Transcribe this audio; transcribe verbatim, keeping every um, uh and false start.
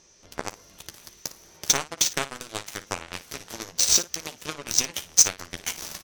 Something included is engine segregation.